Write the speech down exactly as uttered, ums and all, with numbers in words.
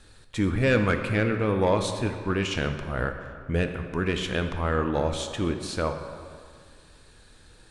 To him, a Canada lost to the British Empire meant a British Empire lost to itself.